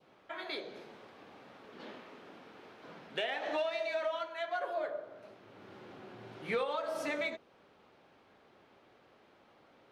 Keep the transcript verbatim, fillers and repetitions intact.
family. Then go in your own neighborhood, your civic